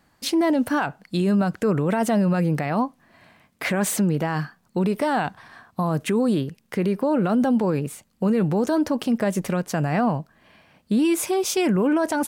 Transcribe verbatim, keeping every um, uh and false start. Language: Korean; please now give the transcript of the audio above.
신나는 팝, 이 음악도 로라장 음악인가요? 그렇습니다. 우리가 어, 조이 그리고 런던 보이즈, 오늘 모던 토킹까지 들었잖아요. 이 셋이 롤러장